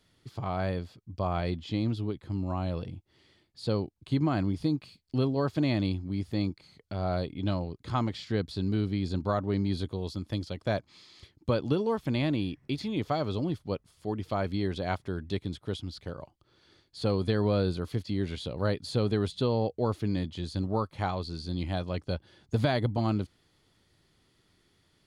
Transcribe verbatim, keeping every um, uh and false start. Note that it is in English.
five by James Whitcomb Riley. So keep in mind, we think Little Orphan Annie, we think, uh, you know, comic strips and movies and Broadway musicals and things like that. But Little Orphan Annie, eighteen eighty-five was only, what, forty-five years after Dickens' Christmas Carol. So there was, or fifty years or so, right? So there were still orphanages and workhouses, and you had like the, the vagabond of